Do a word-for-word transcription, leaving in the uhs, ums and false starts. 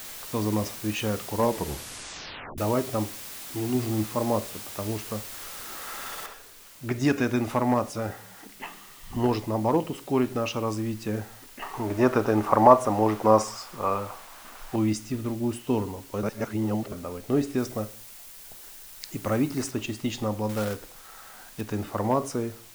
кто за нас отвечает куратору, давать нам ненужную информацию, потому что где-то эта информация может наоборот ускорить наше развитие, где-то эта информация может нас э, увести в другую сторону. Поэтому я не могу давать. Но, естественно, и правительство частично обладает этой информацией.